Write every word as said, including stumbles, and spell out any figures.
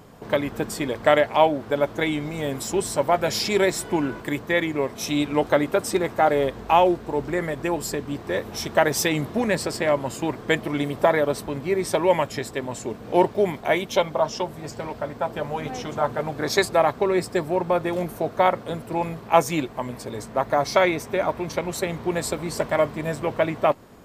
Localitățile care au de la trei mii în sus să vadă și restul criteriilor și localitățile care au probleme deosebite și care se impune să se ia măsuri pentru limitarea răspândirii, să luăm aceste măsuri. Oricum, aici în Brașov este localitatea Moeciu, dacă nu greșesc, dar acolo este vorba de un focar într-un azil, am înțeles. Dacă așa este, atunci nu se impune să vii să carantinezi localitatea.